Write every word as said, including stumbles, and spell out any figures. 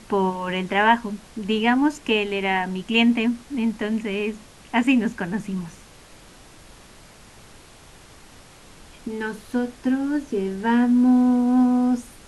por el trabajo. Digamos que él era mi cliente, entonces así nos conocimos. Nosotros llevamos